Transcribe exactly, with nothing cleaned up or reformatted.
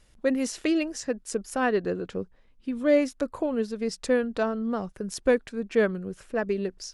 When his feelings had subsided a little, he raised the corners of his turned-down mouth and spoke to the German with flabby lips.